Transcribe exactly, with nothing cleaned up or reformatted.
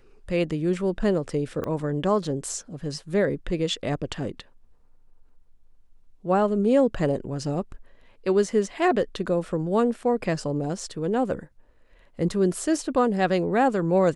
paid the usual penalty for overindulgence of his very piggish appetite. While the meal pennant was up, it was his habit to go from one forecastle mess to another, and to insist upon having rather more